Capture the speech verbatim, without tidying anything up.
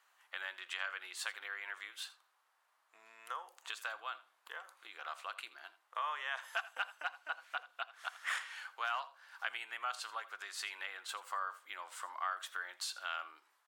And then did you have any secondary interviews? No. Just that one? Yeah. Well, you got off lucky, man. Oh, yeah. Well, I mean, they must have liked what they've seen, Nate, and so far, you know, from our experience, um,